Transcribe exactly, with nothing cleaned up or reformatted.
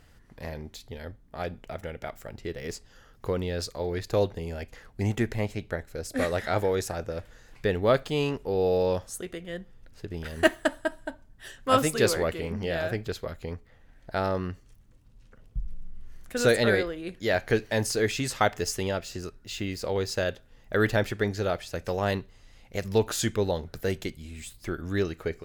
And, you know, I, I've known about Frontier Days. Courtney has always told me, like, we need to do pancake breakfast. But, like, I've always either been working or... Sleeping in. Sleeping in. Mostly I think just working. working. Yeah, yeah, I think just working. Um... Because so it's anyway, early. Yeah, cause, and so she's hyped this thing up. She's she's always said, every time she brings it up, she's like, the line, it looks super long, but they get you through really quickly.